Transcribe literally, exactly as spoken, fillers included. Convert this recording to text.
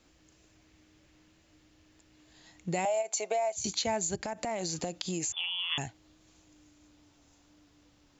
да я тебя сейчас закатаю за такие слова